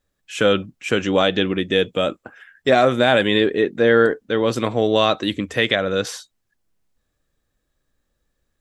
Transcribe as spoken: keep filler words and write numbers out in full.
showed showed you why he did what he did. But yeah, other than that, I mean, it, it there there wasn't a whole lot that you can take out of this.